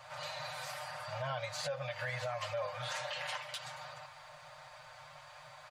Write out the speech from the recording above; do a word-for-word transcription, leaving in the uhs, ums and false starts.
Now I need seven degrees on the nose.